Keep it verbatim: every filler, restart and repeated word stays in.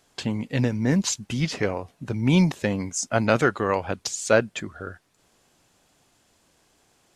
In immense detail the mean things another girl had said to her.